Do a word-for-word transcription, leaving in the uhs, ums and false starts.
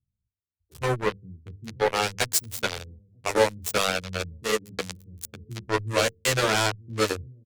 co-workers, the people I exercise alongside on a daily basis, the people who I interact with